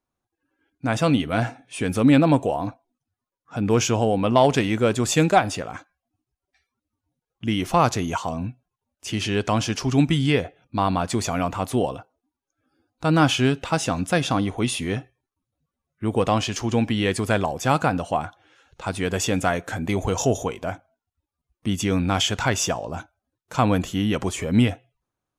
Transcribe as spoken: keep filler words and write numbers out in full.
哪像你们选择面那么广，很多时候我们捞着一个就先干起来。理发这一行，其实当时初中毕业，妈妈就想让他做了，但那时他想再上一回学。如果当时初中毕业就在老家干的话，他觉得现在肯定会后悔的。毕竟那时太小了，看问题也不全面，